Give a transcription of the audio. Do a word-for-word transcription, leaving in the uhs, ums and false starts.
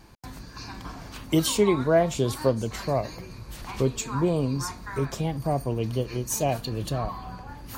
It's shooting branches from the truck, which means it can't properly get its sap to the top.